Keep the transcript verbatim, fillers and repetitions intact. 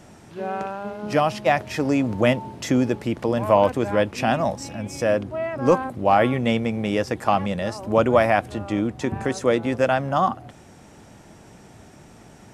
Josh actually went to the people involved with Red Channels and said, look, why are you naming me as a communist? What do I have to do to persuade you that I'm not?